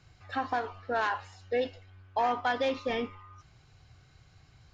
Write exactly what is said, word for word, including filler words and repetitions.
Types of crabs: straight or foundation.